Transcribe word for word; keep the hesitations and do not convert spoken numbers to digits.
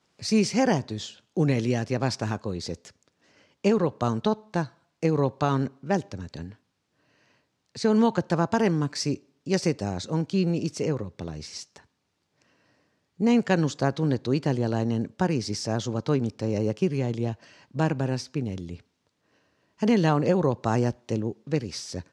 Siis herätys, uneliaat ja vastahakoiset. Eurooppa on totta, Eurooppa on välttämätön. Se on muokattava paremmaksi ja se taas on kiinni itse eurooppalaisista. Näin kannustaa tunnettu italialainen Pariisissa asuva toimittaja ja kirjailija Barbara Spinelli. Hänellä on Eurooppa-ajattelu verissä